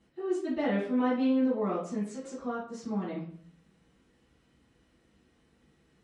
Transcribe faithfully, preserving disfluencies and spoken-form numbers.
Who is the better for my being in the world since six o'clock this morning?